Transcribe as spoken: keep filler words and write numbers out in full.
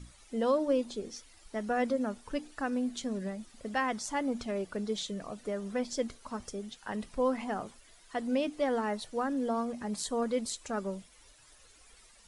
Low wages, the burden of quick-coming children, the bad sanitary condition of their wretched cottage, and poor health had made their lives one long and sordid struggle.